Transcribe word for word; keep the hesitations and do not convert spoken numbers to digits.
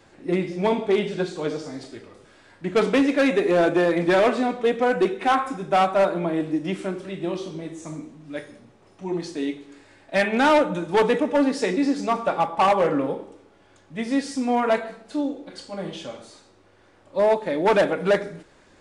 It's one page destroys a science paper. Because basically, the, uh, the, in the original paper, they cut the data differently. They also made some like poor mistake. And now, the, what they propose is say, this is not a, a power law. This is more like two exponentials. Okay, whatever. Like,